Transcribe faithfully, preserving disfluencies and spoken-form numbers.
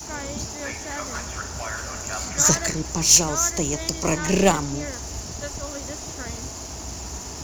Закрой, пожалуйста, эту программу.